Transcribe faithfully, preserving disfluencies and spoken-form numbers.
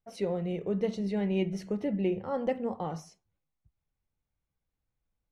Fl-azzjoni u d-deċiżjonijiet diskutibbli għandek nuqqas.